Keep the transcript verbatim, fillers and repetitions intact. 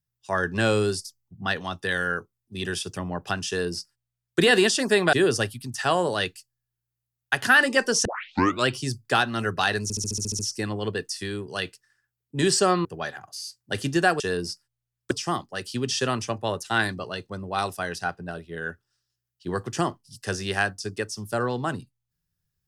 hard-nosed, might want their leaders to throw more punches. But yeah, the interesting thing about you is like, you can tell like, I kind of get the sense like he's gotten under Biden's skin a little bit too. Like Newsom, the White House, like he did that with, his, with Trump. Like he would shit on Trump all the time. But like when the wildfires happened out here, he worked with Trump because he had to get some federal money.